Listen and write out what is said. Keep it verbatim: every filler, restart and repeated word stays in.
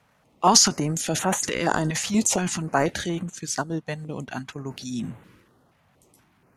Außerdem verfasste er eine Vielzahl von Beiträgen für Sammelbände und Anthologien.